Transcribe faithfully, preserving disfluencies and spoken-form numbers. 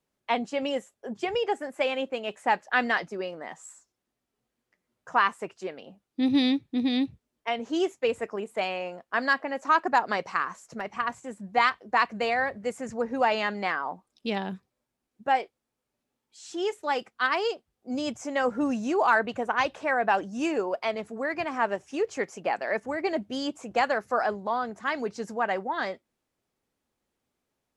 And Jimmy is Jimmy doesn't say anything except, "I'm not doing this." Classic Jimmy. Mm-hmm. Mm-hmm. And he's basically saying, "I'm not going to talk about my past. My past is that back there. This is wh- who I am now." Yeah. But she's like, "I need to know who you are because I care about you. And if we're going to have a future together, if we're going to be together for a long time, which is what I want,